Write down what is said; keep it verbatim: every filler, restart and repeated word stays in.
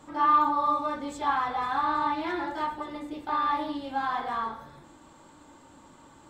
का हो वो दुशाला, यहाँ का फुन सिपाही वाला।